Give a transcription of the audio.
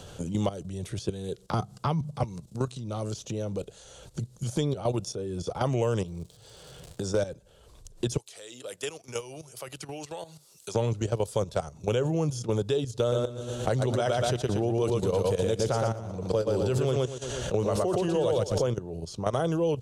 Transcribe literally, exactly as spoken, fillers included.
you might be interested in it. I, I'm I'm rookie novice G M, but the, the thing I would say is I'm learning is that it's okay. Like, they don't know if I get the rules wrong, as long as we have a fun time. When everyone's, when the day's done, I can go I back, back, check, check the rule book, and go, okay, next time I'm going to play a little differently. And with my fourteen-year-old, I can explain the rules. My nine-year-old,